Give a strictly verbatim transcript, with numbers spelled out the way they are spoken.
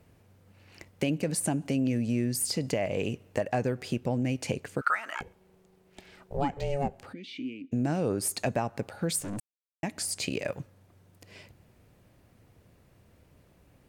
Think of something you use today that other people may take for granted. What do you appreciate most about the person next to you?